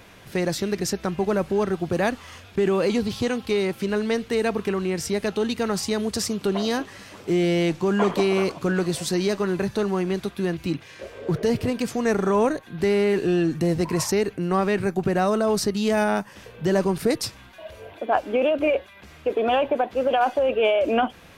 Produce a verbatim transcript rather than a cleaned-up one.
Federación de Crecer tampoco la pudo recuperar, pero ellos dijeron que finalmente era porque la Universidad Católica no hacía mucha sintonía eh, con lo que con lo que sucedía con el resto del movimiento estudiantil. ¿Ustedes creen que fue un error de, desde Crecer no haber recuperado la vocería de la Confech? O sea, yo creo que, que primero hay que partir de la base de que no,